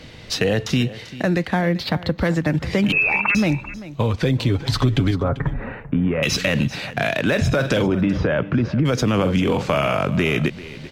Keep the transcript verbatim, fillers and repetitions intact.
and the current chapter president. Thank you for coming. Oh, thank you. It's good to be back. Yes, and uh, let's start uh, with this. Uh, please give us an overview of uh, the, the